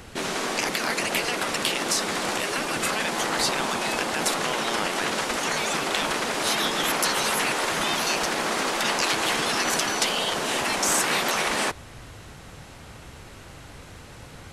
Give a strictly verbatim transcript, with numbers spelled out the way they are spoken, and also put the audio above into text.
I gotta connect with the kids. And not my private parts, you know, I mean, that's for online. But what are you out doing? Yeah, I'm out delivering weed. But you're only like thirteen. Exactly.